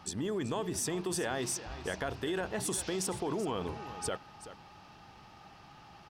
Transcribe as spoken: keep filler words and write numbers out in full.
mil e novecentos reais e a carteira é suspensa por um ano. Se a